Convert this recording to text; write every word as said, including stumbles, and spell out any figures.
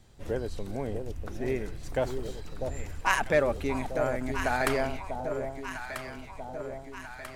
Ustedes son muy sí, escasos. Ah, pero aquí en esta, en esta área.